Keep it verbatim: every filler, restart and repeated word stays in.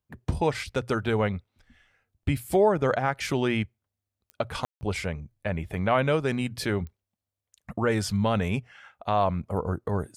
push that they're doing before they're actually accomplishing anything. Now, I know they need to raise money um, or, or, or